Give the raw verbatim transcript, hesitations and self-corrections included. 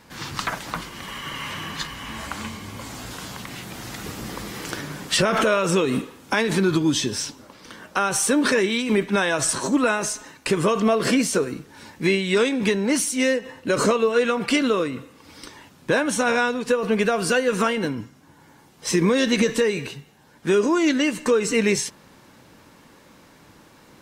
Schreibt er also, eine von den Drusches. A simcha hi mipnei as chulas kevod malchisoi, wie yoim genisje lechol oilom kiloi. Beim Sarah sagt er, was man gedacht, sei er weinen. Sie möchte Tag. Verui livkois elis